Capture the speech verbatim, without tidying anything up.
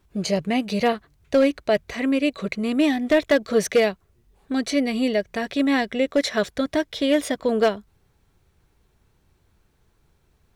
जब मैं गिरा तो एक पत्थर मेरे घुटने में अंदर तक घुस गया। मुझे नहीं लगता कि मैं अगले कुछ हफ्तों तक खेल सकूंगा।